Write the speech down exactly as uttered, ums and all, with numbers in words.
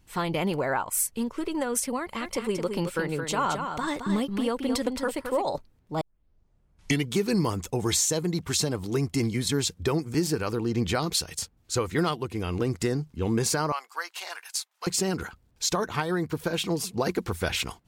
find anywhere else, including those who aren't actively, actively looking, looking for a new for job, job, but, but might be open, be open to the perfect, to the perfect role. Like in a given month, over seventy percent of LinkedIn users don't visit other leading job sites. So if you're not looking on LinkedIn, you'll miss out on great candidates like Sandra. Start hiring professionals like a professional.